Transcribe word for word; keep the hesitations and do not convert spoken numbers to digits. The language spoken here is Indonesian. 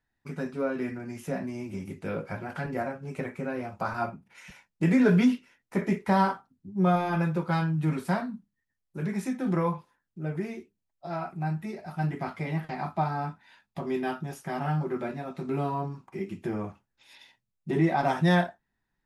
kita jual di Indonesia nih, kayak gitu. Karena kan jarang nih kira-kira yang paham. Jadi lebih ketika menentukan jurusan, lebih ke situ bro. Lebih eh, nanti akan dipakainya kayak apa, peminatnya sekarang udah banyak atau belum, kayak gitu. Jadi arahnya